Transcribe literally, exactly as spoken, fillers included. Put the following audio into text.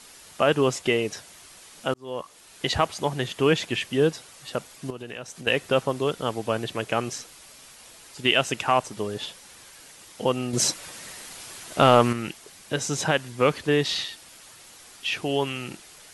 Baldur's Gate. Also, ich hab's noch nicht durchgespielt. Ich habe nur den ersten Eck davon durch, ah, wobei nicht mal ganz. So die erste Karte durch. Und ähm, es ist halt wirklich schon